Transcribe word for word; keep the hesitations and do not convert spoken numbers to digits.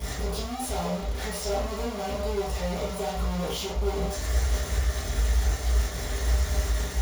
The king's son has certainly been angry with her exactly what she pleased.